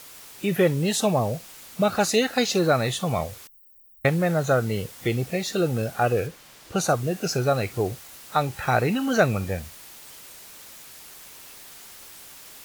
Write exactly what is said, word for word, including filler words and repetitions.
इभेन्टनि समाव माखासे खायसो जानाय समाव इभेन्ट मेनेजारनि बेनिफ्राय सोलोंनो आरो फोसाबनो गोसो जानायखौ आं थारैनो मोजां मोनदों।